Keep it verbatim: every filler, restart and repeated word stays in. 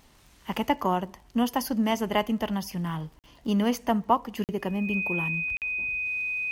Aquest acord no està sotmès a dret internacional i no és tampoc jurídicament vinculant.